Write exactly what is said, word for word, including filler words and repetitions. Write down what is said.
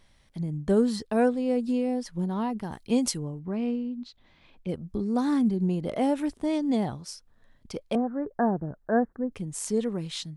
And in those earlier years, when I got into a rage, it blinded me to everything else, to every other earthly consideration.